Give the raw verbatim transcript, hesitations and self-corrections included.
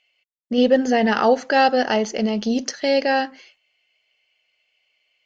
Neben seiner Aufgabe als Energieträger